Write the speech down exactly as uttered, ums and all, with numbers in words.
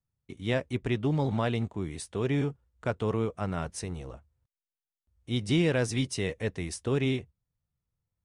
Я и придумал маленькую историю, которую она оценила. Идея развития этой истории